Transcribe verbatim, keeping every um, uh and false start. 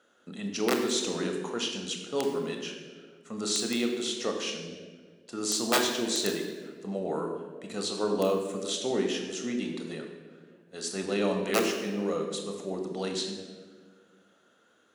enjoy the story of Christians' pilgrimage from the city of destruction to the celestial city the more because of her love for the story she was reading to them as they lay on bearskin rugs before the blazing